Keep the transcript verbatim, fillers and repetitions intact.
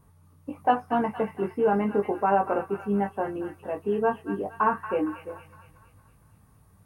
Esta zona está exclusivamente ocupada por oficinas administrativas y agencias.